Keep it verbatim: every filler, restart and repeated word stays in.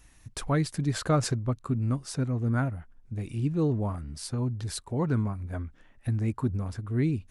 twice to discuss it, but could not settle the matter. The evil one sowed discord among them, and they could not agree.